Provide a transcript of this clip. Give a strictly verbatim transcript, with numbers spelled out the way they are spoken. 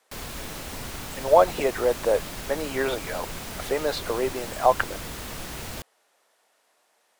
In one he had read that, many years ago, a famous Arabian alchemist